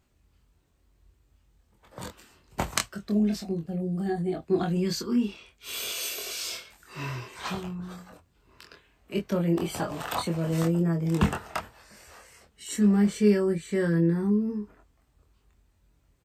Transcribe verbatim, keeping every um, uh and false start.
Katulas akong talunggan. Akong arios, uy. Um, ito rin isa, oh. Si ballerina din. Sumasayaw siya ng